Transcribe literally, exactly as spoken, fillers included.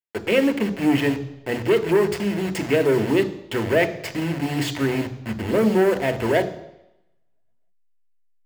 End the confusion and get your T V together with DirecTV Stream. You can learn more at Direct.